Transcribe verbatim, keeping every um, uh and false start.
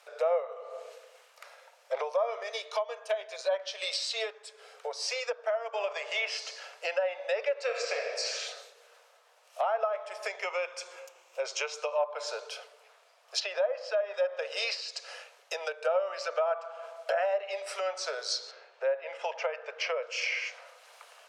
the dome. And although many commentators actually see it or see the parable of the yeast in a negative sense, I like to think of it as just the opposite. You see, they say that the yeast in the dough is about bad influences that infiltrate the church.